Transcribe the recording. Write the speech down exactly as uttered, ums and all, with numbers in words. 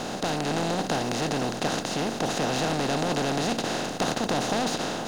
montagnes, de nos montagnes et de nos quartiers pour faire germer l'amour de la musique partout en France.